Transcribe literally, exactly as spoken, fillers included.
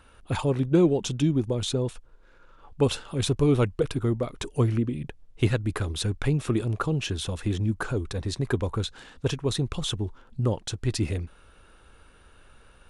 I hardly know what to do with myself, but I suppose I'd better go back to Oileymead." He had become so painfully unconscious of his new coat and his knickerbockers that it was impossible not to pity him.